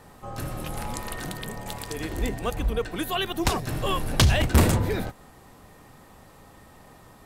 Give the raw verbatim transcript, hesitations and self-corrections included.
तेरी इतनी हिम्मत कि तूने पुलिस वाले पे थूका?